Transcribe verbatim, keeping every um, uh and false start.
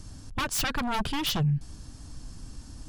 What's circumlocution?